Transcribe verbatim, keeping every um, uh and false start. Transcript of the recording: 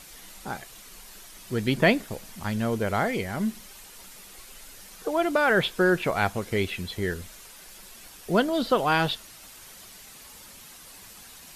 I would be thankful. I know that I am. But what about our spiritual applications here? When was the last